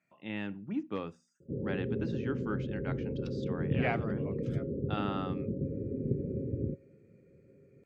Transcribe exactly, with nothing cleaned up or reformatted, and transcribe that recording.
and we've both read it, but this is your first introduction to this story. Yeah, I've read the book. Yeah. Um,